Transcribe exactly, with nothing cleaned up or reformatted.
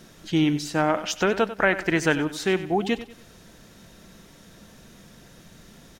Надеемся, что этот проект резолюции будет